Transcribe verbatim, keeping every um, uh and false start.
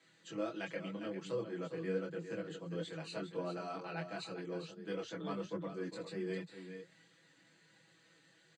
Es la, la que a mí no me ha gustado, que es la pelea de la tercera, que es cuando es el asalto a la, a la casa de los, de los hermanos por parte de Chacha y de...